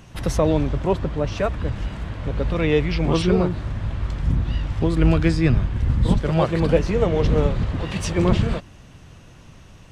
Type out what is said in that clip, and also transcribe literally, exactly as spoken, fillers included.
Автосалон — это просто площадка, на которой я вижу машины. Возле магазина. Просто возле магазина можно купить себе машину.